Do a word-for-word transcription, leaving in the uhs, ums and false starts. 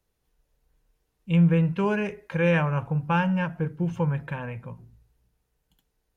Inventore crea una compagna per Puffo Meccanico.